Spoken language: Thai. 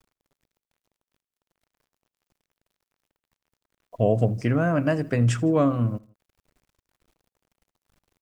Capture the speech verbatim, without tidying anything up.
โหผมคิดว่ามันน่าจะเป็นช่วง